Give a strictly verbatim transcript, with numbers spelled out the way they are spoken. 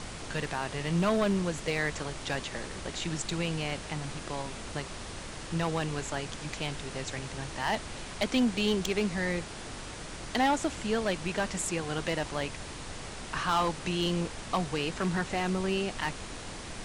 good about it, and no one was there to like judge her. Like, she was doing it, and then people like, no one was like, you can't do this or anything like that. I think being giving her, and I also feel like we got to see a little bit of like how being away from her family act,